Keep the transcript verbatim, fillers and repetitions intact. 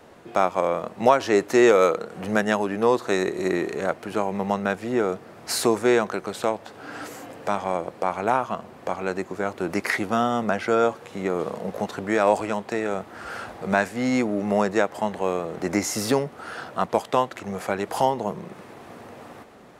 Par, euh, moi, j'ai été, euh, d'une manière ou d'une autre, et, et, et à plusieurs moments de ma vie, euh, sauvé en quelque sorte par, euh, par l'art, par la découverte d'écrivains majeurs qui euh, ont contribué à orienter euh, ma vie ou m'ont aidé à prendre euh, des décisions importantes qu'il me fallait prendre.